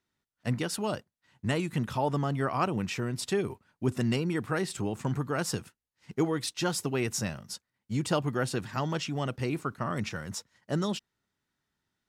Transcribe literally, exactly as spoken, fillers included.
And guess what? Now you can call them on your auto insurance too with the Name Your Price tool from Progressive. It works just the way it sounds. You tell Progressive how much you want to pay for car insurance, and they'll